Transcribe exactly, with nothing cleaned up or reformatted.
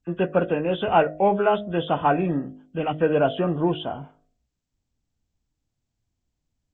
Este pertenece al Oblast de Sajalín, de la Federación Rusa.